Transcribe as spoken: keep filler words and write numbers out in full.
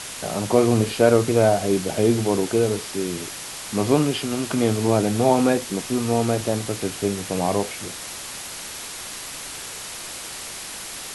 انقذه من الشارع وكده هيبقى هيكبر وكده، بس ما اظنش انه ممكن يعملوها لان هو مات، المفروض ان هو مات يعني في آخر الفيلم، فما اعرفش.